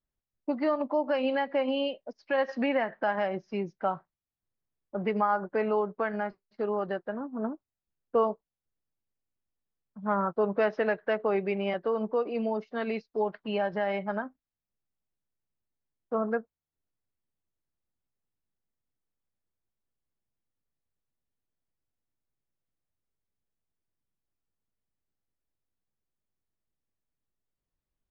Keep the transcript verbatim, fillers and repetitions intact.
क्योंकि उनको कहीं ना कहीं स्ट्रेस भी रहता है इस चीज का, और दिमाग पे लोड पड़ना शुरू हो जाता है ना, है ना। तो हाँ, तो उनको ऐसे लगता है कोई भी नहीं है, तो उनको इमोशनली सपोर्ट किया जाए, है ना। तो मतलब